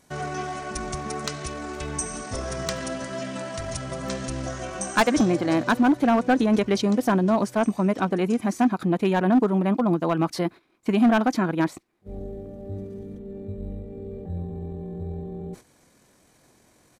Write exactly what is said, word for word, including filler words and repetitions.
Adabiy dinleyiciler, atmanlık tilavatlar diyen gepleşiğimiz anında Ustad Muhammed Abdülaziz Hassan hakkında teyyarlanan gurrun bilen kulluğunuzda olmakçı. Sizi hemralığa çağırıyarız.